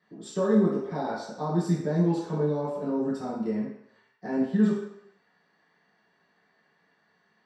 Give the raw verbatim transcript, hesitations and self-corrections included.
Starting with the past, obviously Bengals coming off an overtime game, and here's a